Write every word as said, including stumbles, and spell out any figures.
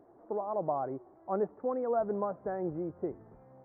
throttle body on this twenty eleven Mustang G T.